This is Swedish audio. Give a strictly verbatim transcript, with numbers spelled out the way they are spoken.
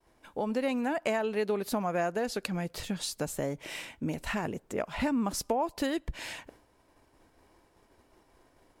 Och om det regnar eller är dåligt sommarväder så kan man ju trösta sig med ett härligt ja, hemmaspa typ.